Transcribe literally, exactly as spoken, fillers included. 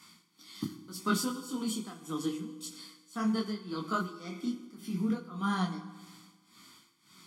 Les persones sol·licitants dels ajuts s'han d'adherir al codi ètic que figura com a annex.